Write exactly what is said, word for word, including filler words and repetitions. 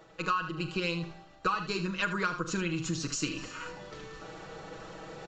God to be king. God gave him every opportunity to succeed.